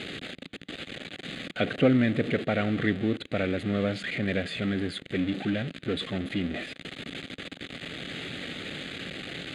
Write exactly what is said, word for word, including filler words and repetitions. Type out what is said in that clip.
Actualmente prepara un reboot para las nuevas generaciones de su película Los Confines.